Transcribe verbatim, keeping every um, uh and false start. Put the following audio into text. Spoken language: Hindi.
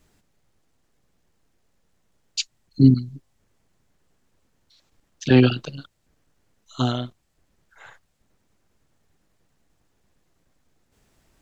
हम्म, सही बात है। हाँ।